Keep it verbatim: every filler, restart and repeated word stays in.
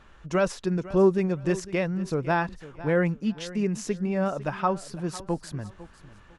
dressed in the clothing of this gens or that, wearing each the insignia of the house of his spokesman.